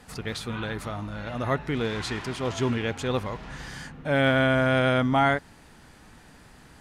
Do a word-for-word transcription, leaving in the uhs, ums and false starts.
Of de rest van hun leven aan, uh, aan de hartpillen zitten, zoals Johnny Depp zelf ook. Uh, maar